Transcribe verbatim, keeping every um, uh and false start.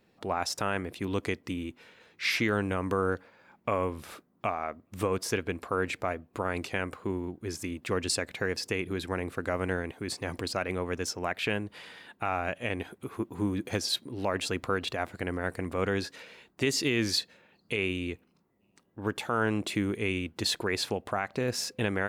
last time. If you look at the sheer number of uh, votes that have been purged by Brian Kemp, who is the Georgia Secretary of State, who is running for governor and who is now presiding over this election, uh, and who, who has largely purged African-American voters, this is a return to a disgraceful practice in America.